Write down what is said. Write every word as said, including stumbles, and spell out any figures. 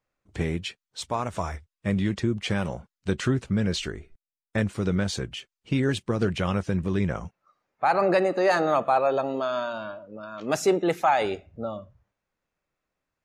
page, Spotify, and YouTube channel, The Truth Ministry. And for the message, here's Brother Jonathan Valino. Parang ganito yan, no? Para lang ma, ma, ma-simplify, no?